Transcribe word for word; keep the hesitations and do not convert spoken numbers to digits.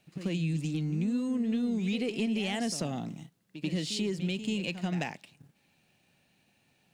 play you the new, new Rita Indiana song because she is making a comeback.